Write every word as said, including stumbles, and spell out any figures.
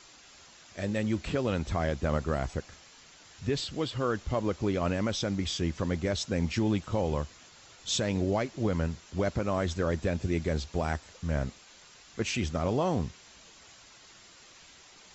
and then you kill an entire demographic. This was heard publicly on M S N B C from a guest named Julie Kohler, saying white women weaponize their identity against black men. But she's not alone.